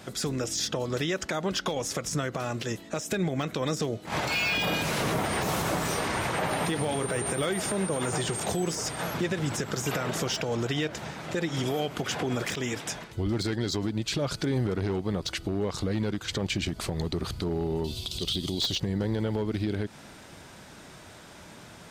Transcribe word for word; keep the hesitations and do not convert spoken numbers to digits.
Ein besonders Stahlried gab und Gas für das neue Bändli. Es ist dann momentan so. Die Bauarbeiten laufen und alles ist auf Kurs, wie der Vizepräsident von Stahlried, der Ivo Apogspohn, erklärt. Ich würde sagen, so wird nicht schlecht drin. Wir haben oben das Gespur einen kleinen Rückstand gefangen durch die, durch die grossen Schneemengen, die wir hier haben.